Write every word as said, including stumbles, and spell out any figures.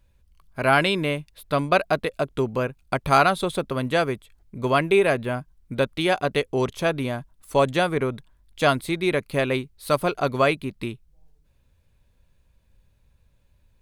ਰਾਣੀ ਨੇ ਸਤੰਬਰ ਅਤੇ ਅਕਤੂਬਰ ਅਠਾਰਾਂ ਸੌ ਸਤਵੰਜਾ ਵਿੱਚ ਗੁਆਂਢੀ ਰਾਜਾਂ ਦਤੀਆ ਅਤੇ ਓਰਛਾ ਦੀਆਂ ਫੌਜਾਂ ਵਿਰੁੱਧ ਝਾਂਸੀ ਦੀ ਰੱਖਿਆ ਲਈ ਸਫ਼ਲ ਅਗਵਾਈ ਕੀਤੀ।